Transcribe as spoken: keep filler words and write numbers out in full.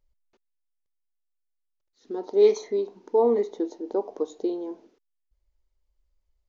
смотреть фильм полностью цветок пустыни